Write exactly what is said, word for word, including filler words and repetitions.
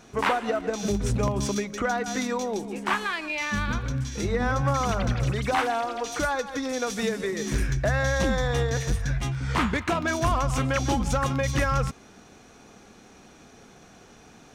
Everybody have them boobs now, so me cry for you. You come on, yeah. Yeah, man. Me gala, me cry for you, no baby. Hey. Because me want to see me boobs and me can't.